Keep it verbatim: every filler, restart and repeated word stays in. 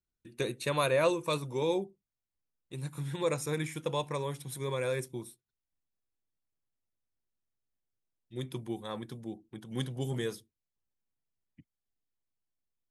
T- Tinha amarelo, faz o gol, e na comemoração ele chuta a bola pra longe, toma o segundo amarelo e é expulso. Muito burro, ah, muito burro. Muito, muito burro mesmo.